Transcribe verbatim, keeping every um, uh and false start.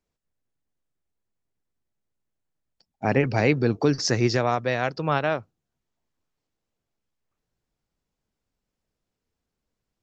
अरे भाई बिल्कुल सही जवाब है यार तुम्हारा।